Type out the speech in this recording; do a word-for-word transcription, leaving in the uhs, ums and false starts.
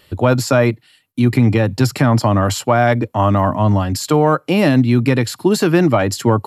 website. You can get discounts on our swag on our online store, and you get exclusive invites to our